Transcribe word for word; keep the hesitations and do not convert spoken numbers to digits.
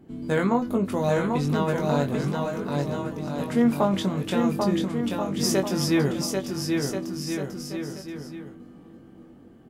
The remote controller the remote is now at idle. Is now at idle. The trim function on channel two is set to zero. Set to zero. Set to zero.